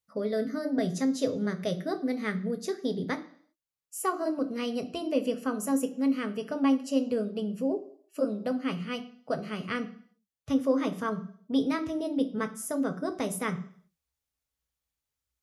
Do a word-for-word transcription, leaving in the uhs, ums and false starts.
khối lớn hơn bảy trăm triệu mà kẻ cướp ngân hàng mua trước khi bị bắt. Sau hơn một ngày nhận tin về việc phòng giao dịch ngân hàng Vietcombank trên đường Đình Vũ, phường Đông Hải hai, quận Hải An, thành phố Hải Phòng, bị nam thanh niên bịt mặt xông vào cướp tài sản.